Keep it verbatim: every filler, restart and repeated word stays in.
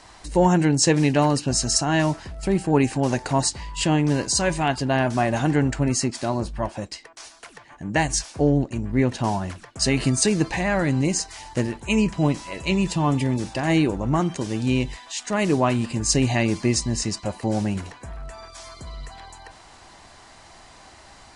four hundred seventy dollars plus a sale, three hundred forty-four dollars the cost, showing me that so far today I've made one hundred twenty-six dollars profit. And that's all in real time. So you can see the power in this, that at any point, at any time during the day or the month or the year, straight away you can see how your business is performing.